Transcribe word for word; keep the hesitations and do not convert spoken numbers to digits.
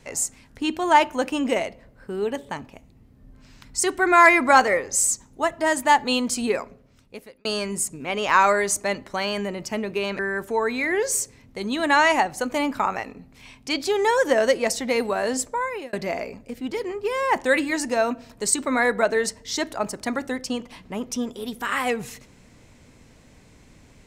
People like looking good. Who'da thunk it? Super Mario Brothers. What does that mean to you? If it means many hours spent playing the Nintendo game for four years, then you and I have something in common. Did you know, though, that yesterday was Mario Day? If you didn't, yeah, thirty years ago, the Super Mario Brothers shipped on September thirteenth, nineteen eighty-five.